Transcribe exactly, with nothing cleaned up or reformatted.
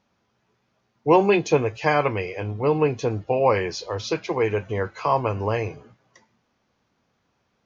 Wilmington Academy and Wilmington Boys are situated near Common Lane.